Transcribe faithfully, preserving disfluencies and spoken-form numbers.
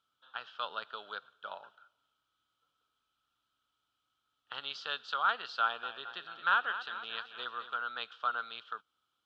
I felt like a whipped dog. And he said, so I decided it didn't matter to me if they were going to make fun of me for